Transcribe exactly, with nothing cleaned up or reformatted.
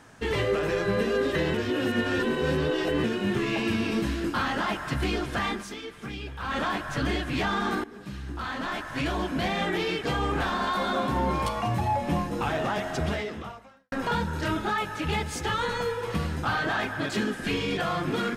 I like to feel fancy free. I like to live young. I like the old merry-go-round. I like to play lover, but don't like to get stung. I like my two feet on the